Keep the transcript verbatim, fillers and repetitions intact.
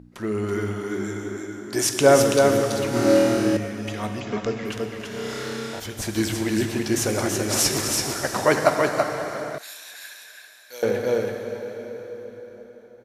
d'esclaves, des pyramides, mais pas du tout, pas du tout. En fait, c'est des ouvriers qui étaient salariés, c'est incroyable.